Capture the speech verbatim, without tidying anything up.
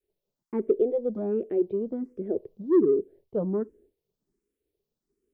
At the end of the day, I do this to help you feel more